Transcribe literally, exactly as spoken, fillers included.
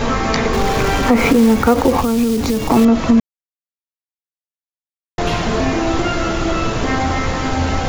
Афина, как ухаживать за комнатным